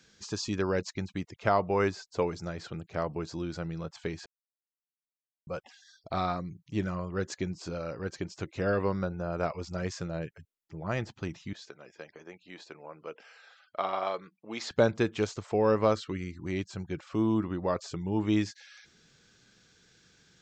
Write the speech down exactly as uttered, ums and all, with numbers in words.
to see the Redskins beat the Cowboys. It's always nice when the Cowboys lose. I mean, let's face it. But, um, you know, Redskins uh, Redskins took care of them, and uh, that was nice. And I, the Lions played Houston, I think. I think Houston won. But um, we spent it, just the four of us. We, we ate some good food. We watched some movies.